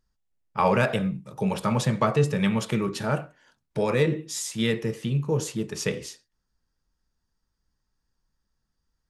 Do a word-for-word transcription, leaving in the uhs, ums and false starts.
Ahora, em- como estamos empates, tenemos que luchar por el siete cinco o siete seis.